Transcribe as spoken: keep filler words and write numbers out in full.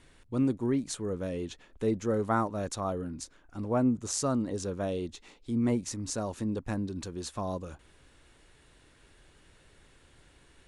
When the Greeks were of age, they drove out their tyrants, and when the son is of age, he makes himself independent of his father.